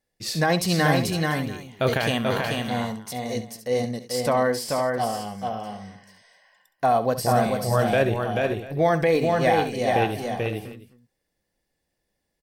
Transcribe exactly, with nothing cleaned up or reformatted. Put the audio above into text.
nineteen ninety. Okay. It came out. Okay. And, and it and it stars stars um, um uh what's Warren, what's Warren Beatty. Warren Beatty. Warren Beatty. Warren Beatty. Yeah. Yeah. Beatty. Yeah. Beatty.